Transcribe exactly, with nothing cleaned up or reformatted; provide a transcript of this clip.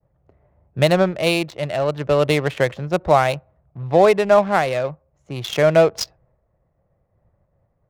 Minimum age and eligibility restrictions apply. Void in Ohio. See show notes